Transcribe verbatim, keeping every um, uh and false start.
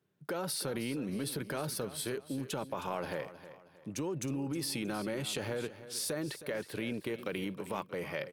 کا سرین مصر کا سب سے اونچا پہاڑ ہے جو جنوبی سینا میں شہر سینٹ کیتھرین کے قریب واقع ہے۔